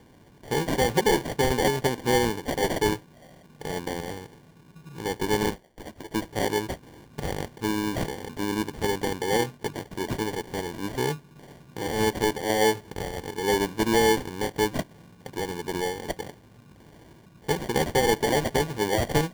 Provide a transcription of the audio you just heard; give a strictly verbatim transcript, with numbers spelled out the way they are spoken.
Okay, so I hope I explained everything clearly correctly, and, uh, you know, if there's any of these problems, uh, please, uh, do leave a comment down below. Get back to you as soon as I can as usual. Uh, I will post all, uh, related videos and methods at the end of the video as well. Okay, so that's all I got. Thank you for watching.